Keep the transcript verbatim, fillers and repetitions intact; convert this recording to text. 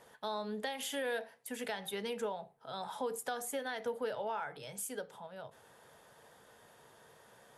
嗯，但是就是感觉那种，嗯，后期到现在都会偶尔联系的朋友。